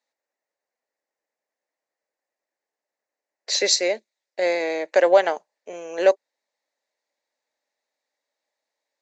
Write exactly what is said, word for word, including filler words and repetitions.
Sí, sí, eh, pero bueno, mm, lo